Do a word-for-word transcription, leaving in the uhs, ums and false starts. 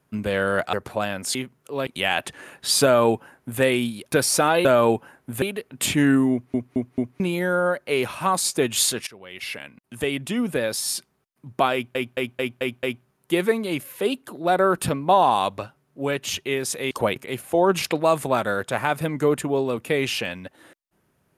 their other plans like yet. So they decide so they to near a hostage situation. They do this by a, a, a, a, a giving a fake letter to Mob, which is a quite a forged love letter, to have him go to a location